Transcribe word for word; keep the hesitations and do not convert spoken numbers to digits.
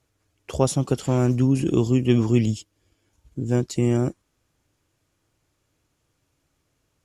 trois cent quatre-vingt-douze rue de Brully, vingt et un,